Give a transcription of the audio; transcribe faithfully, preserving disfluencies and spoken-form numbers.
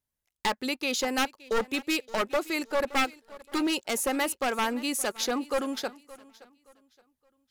ऍप्लिकेशनाक OTP autofill करपाक तुमी SMS परवानगी सक्षम करूंक शकतात.